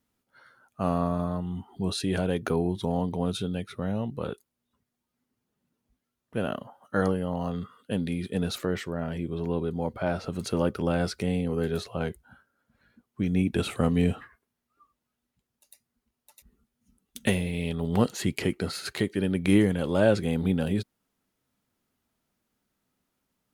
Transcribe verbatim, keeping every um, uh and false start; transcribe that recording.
Um, we'll see how that goes on going to the next round, but you know, early on in these in his first round, he was a little bit more passive until like the last game where they're just like, "We need this from you." And once he kicked us, kicked it into gear in that last game, you know, he's